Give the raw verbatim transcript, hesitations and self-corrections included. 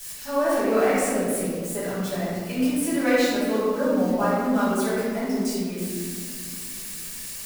However, Your Excellency, said Undred, in consideration of Lord Gilmore, by whom I was recommended to you,